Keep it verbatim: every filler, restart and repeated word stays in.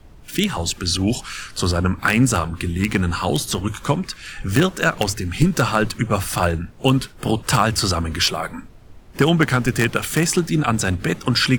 Viehhausbesuch zu seinem einsam gelegenen Haus zurückkommt, wird er aus dem Hinterhalt überfallen und brutal zusammengeschlagen. Der unbekannte Täter fesselt ihn an sein Bett und schlägt